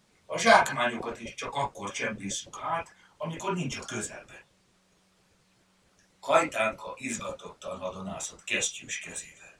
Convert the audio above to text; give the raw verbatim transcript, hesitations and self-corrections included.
A zsákmányokat is csak akkor csempészük át, amikor nincs a közelben. Kajtánka izgatottan hadonászott kesztyűs kezével.